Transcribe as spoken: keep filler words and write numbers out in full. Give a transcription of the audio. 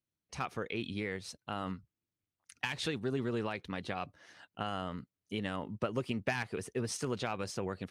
taught for eight years. Um, actually really, really liked my job. Um, you know, but looking back, it was, it was still a job. I was still working